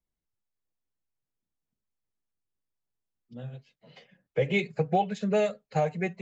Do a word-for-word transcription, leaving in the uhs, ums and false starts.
Evet. Peki futbol dışında takip ettiğin